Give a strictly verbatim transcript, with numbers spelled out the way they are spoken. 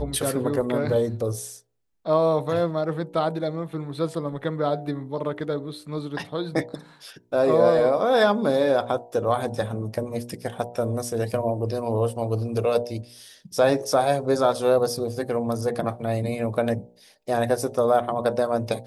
ومش شوف له عارف ايه مكان من وبتاع. بعيد بس. اه فاهم، عارف انت عادل امام في المسلسل لما كان بيعدي من بره كده يبص نظرة حزن. ايوه ايوه اه. آه يا عم، ايه حتى الواحد يعني كان يفتكر حتى الناس اللي كانوا موجودين ومبقوش موجودين دلوقتي. صحيح صحيح بيزعل شويه، بس بيفتكر هم ازاي كانوا حنينين. وكانت يعني كانت ست الله يرحمها كانت دايما تحكي